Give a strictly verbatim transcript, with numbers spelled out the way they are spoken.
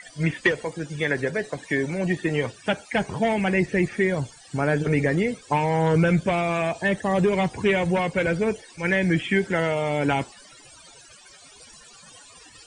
Mister Fox qui a la diabète parce que, mon Dieu Seigneur, ça fait quatre ans, mal essaye faire. Moi, n'a jamais gagné. En même pas un quart d'heure après avoir appelé les autres, moi, un monsieur qui l'a